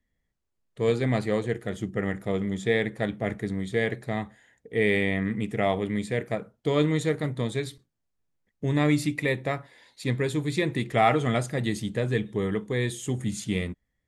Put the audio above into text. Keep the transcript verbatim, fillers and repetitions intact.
Todo es demasiado cerca, el supermercado es muy cerca, el parque es muy cerca, eh, mi trabajo es muy cerca, todo es muy cerca, entonces una bicicleta siempre es suficiente y claro, son las callecitas del pueblo pues suficiente